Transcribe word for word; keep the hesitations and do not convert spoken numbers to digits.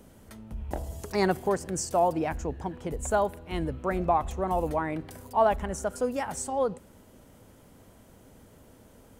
And of course, install the actual pump kit itself and the brain box, run all the wiring, all that kind of stuff. So yeah, a solid